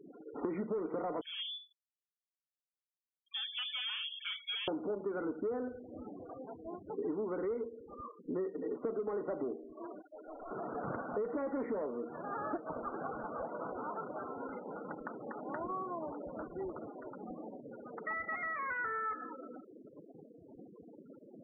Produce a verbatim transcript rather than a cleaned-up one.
e si puede cerrar un ponte vers le ciel et vous verrez les, les, simplement les sabots et pas autre chose.